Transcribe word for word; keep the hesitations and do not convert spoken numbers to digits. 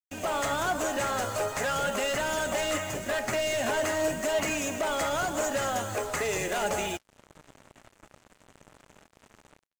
बावरा राधे राधे रटे हर घड़ी बावरा तेरा दी